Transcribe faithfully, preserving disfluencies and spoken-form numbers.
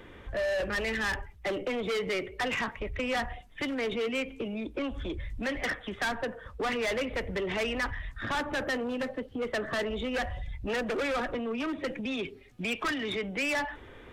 معناها الإنجازات الحقيقية في المجالات اللي أنت من اختصاصك، وهي ليست بالهينة، خاصة ملف السياسة الخارجية ندعوه أنه يمسك به بكل جدية.